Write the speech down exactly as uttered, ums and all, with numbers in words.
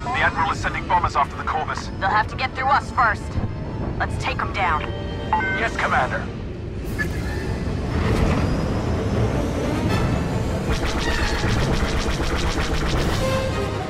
The Admiral is sending bombers after the Corvus. They'll have to get through us first. Let's take them down. Yes, Commander.